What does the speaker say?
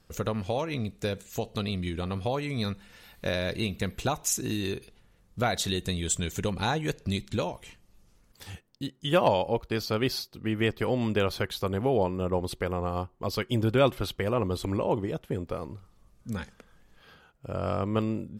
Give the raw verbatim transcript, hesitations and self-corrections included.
För de har inte fått någon inbjudan. De har ju ingen eh, egentligen plats i världseliten just nu, för de är ju ett nytt lag. Ja, och det är så visst, vi vet ju om deras högsta nivå när de spelarna, alltså individuellt för spelarna, men som lag vet vi inte än. Nej. Uh, men